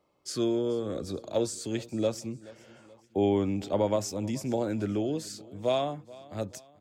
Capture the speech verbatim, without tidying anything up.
zu, also auszurichten lassen. Und aber was an diesem Wochenende los war, hat